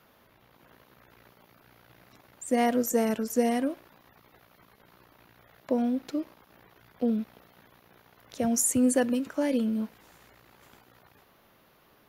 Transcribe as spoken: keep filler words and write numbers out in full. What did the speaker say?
zero zero zero ponto um, que é um cinza bem clarinho.